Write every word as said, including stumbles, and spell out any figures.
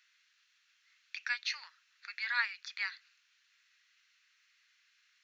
Пикачу, выбираю тебя.